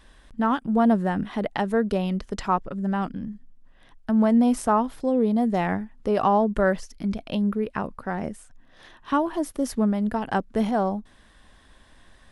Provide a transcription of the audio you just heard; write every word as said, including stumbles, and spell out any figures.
Not one of them had ever gained the top of the mountain, and when they saw Florina there, they all burst into angry outcries. "How has this woman got up the hill?"